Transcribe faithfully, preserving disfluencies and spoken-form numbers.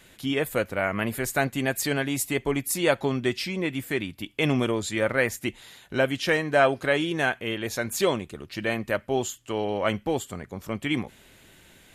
Kiev, tra manifestanti nazionalisti e polizia, con decine di feriti e numerosi arresti. La vicenda ucraina e le sanzioni che l'Occidente ha, posto, ha imposto nei confronti di Mosca